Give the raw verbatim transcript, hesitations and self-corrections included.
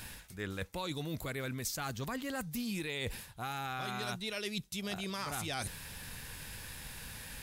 del... Poi comunque arriva il messaggio, vagliela a dire a... vagliela a dire alle vittime ah, di mafia. Bravo.